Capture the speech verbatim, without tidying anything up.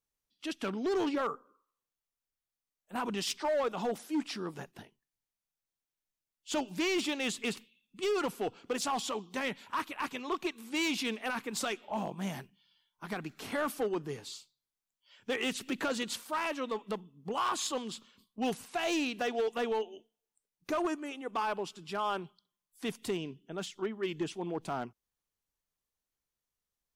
Just a little yurt. And I would destroy the whole future of that thing. So vision is, is beautiful, but it's also dangerous. I can, I can look at vision and I can say, oh man, I got to be careful with this. It's because it's fragile. The, the blossoms will fade. They will, they will go with me in your Bibles to John fifteen. And let's reread this one more time.